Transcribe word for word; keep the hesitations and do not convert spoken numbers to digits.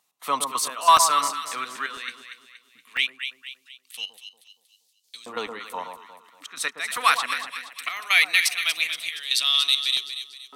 Film school said, awesome. It was really grateful. It was really grateful. I'm just going to say, thanks for watching, man. All right, next comment we have here is on a video.